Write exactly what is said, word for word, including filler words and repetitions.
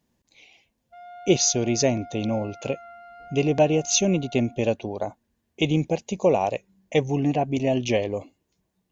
Esso risente inoltre delle variazioni di temperatura ed in particolare è vulnerabile al gelo.